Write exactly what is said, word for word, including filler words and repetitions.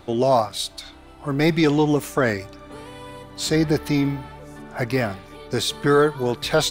lost, or maybe a little afraid, say the theme again. The Spirit will testify